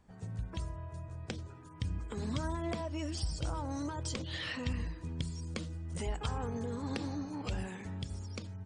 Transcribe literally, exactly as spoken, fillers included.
I love you so much it hurts. There are no